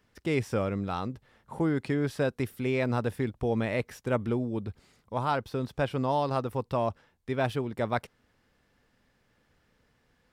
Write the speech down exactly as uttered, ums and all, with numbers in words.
i Sörmland. Sjukhuset i Flen hade fyllt på med extra blod och Harpsunds personal hade fått ta diverse olika vacciner.